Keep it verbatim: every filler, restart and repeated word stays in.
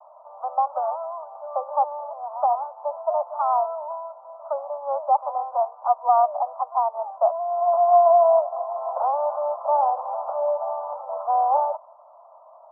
Remember, they can spend infinite time creating your definition of love and companionship.